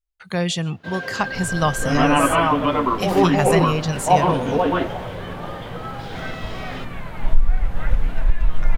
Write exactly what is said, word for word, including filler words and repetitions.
Prigozhin will cut his losses if he has any agency at all.